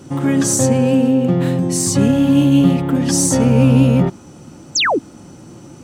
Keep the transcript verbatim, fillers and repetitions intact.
Secrecy, secrecy.